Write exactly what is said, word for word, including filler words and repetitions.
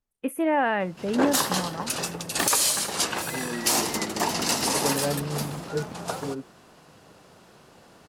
¿Ese era el Taylor? No, ¿no? El... el... el... el...